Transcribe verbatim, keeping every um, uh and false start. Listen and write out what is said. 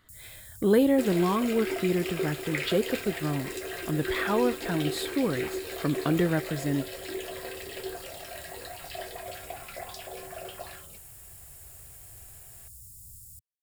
Later, the Longworth Theater director Jacob Padron on the power of telling stories from underrepresented